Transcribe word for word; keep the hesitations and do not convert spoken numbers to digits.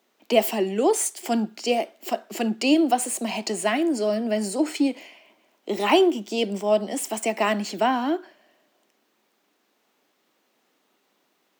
der Verlust von, der, von, von dem, was es mal hätte sein sollen, weil so viel reingegeben worden ist, was ja gar nicht war,